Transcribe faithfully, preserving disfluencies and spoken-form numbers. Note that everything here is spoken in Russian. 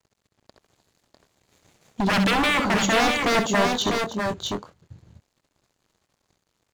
Я думаю, хочу открыть летчик.